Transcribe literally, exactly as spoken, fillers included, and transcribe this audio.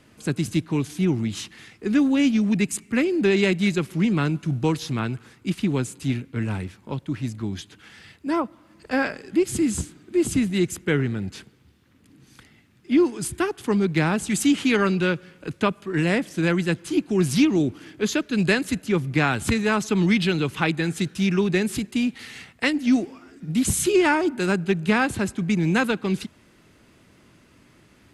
statistical theory, the way you would explain the ideas of Riemann to Boltzmann if he was still alive, or to his ghost. Now, uh, this is, this is the experiment. You start from a gas. You see here on the top left, there is a T equals zero, a certain density of gas. Say there are some regions of high density, low density, and you decide that the gas has to be in another configuration.